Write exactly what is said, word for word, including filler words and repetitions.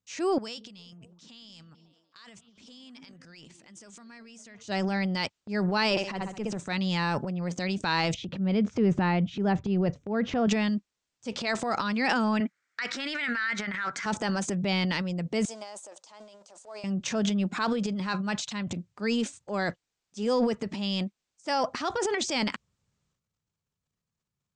true awakening came out of pain and grief. And so from my research, I learned that your wife had schizophrenia when you were thirty-five. She committed suicide. She left you with four children to care for on your own. I can't even imagine how tough that must have been. I mean, the busyness of tending to four young children, you probably didn't have much time to grieve or deal with the pain. So help us understand,